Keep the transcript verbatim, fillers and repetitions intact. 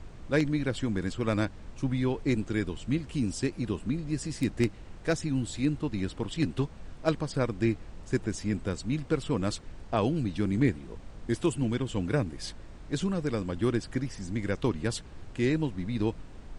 La inmigración venezolana subió entre dos mil quince y dos mil diecisiete casi un ciento diez por ciento, al pasar de setecientas mil personas a un millón y medio. Estos números son grandes. Es una de las mayores crisis migratorias que hemos vivido